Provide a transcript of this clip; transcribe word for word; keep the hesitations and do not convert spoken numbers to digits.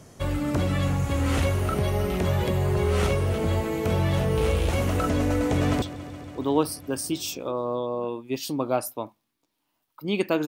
Удалось достичь э, вершин богатства. В книге также